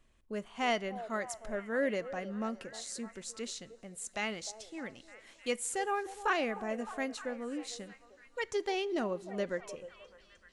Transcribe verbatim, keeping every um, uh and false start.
with head and hearts perverted by monkish superstition and Spanish tyranny, yet set on fire by the French Revolution. What did they know of liberty?